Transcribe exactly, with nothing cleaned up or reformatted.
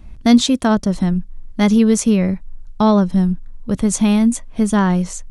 Then she thought of him, that he was here, all of him, with his hands, his eyes,